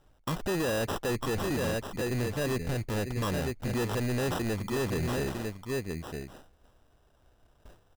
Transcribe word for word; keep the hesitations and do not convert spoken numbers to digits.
After the excitation, in a very temperate manner, the examination is given.